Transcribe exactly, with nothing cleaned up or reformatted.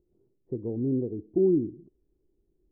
שגורמים לריפוי,